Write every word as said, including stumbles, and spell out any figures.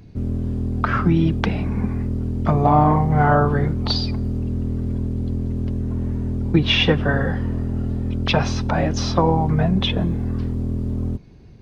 creeping along our roots. We shiver just by its sole mention.